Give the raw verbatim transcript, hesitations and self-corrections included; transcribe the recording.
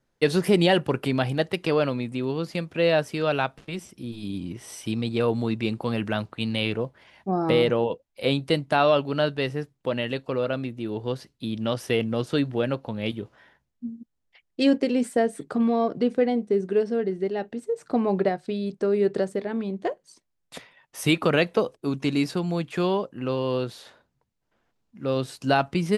Y eso es genial porque imagínate que, bueno, mis dibujos siempre han sido a lápiz y sí me llevo muy bien con el blanco y negro, Wow. pero he intentado algunas veces ponerle color a mis dibujos y no sé, no soy bueno con ello. ¿Y utilizas como diferentes grosores de lápices, como grafito y otras herramientas? Sí, correcto. Utilizo mucho los, los lápices.